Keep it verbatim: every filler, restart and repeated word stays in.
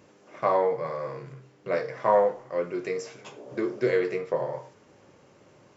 how um like how I'll do things do do everything for